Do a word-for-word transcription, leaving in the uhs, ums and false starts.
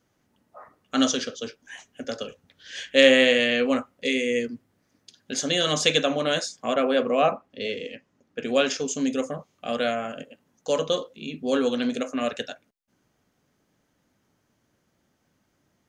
Ah, no, soy yo, soy yo. Está todo bien. Eh, bueno, eh, el sonido no sé qué tan bueno es. Ahora voy a probar. Eh, pero igual yo uso un micrófono. Ahora eh, corto y vuelvo con el micrófono a ver qué tal.